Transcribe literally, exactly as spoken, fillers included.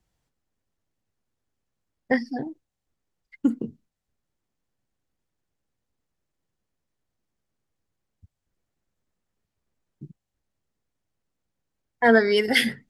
Ajá. A la vida.